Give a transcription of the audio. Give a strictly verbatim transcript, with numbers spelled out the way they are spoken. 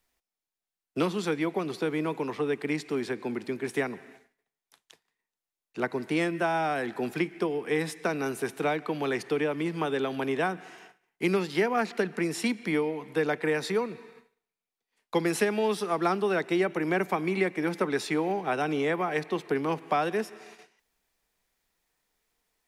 No sucedió cuando usted vino a conocer de Cristo y se convirtió en cristiano. La contienda, el conflicto es tan ancestral como la historia misma de la humanidad y nos lleva hasta el principio de la creación. Comencemos hablando de aquella primera familia que Dios estableció, Adán y Eva, estos primeros padres.